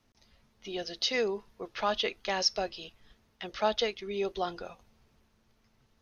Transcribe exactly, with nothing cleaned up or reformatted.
The other two were Project Gasbuggy and Project Rio Blanco.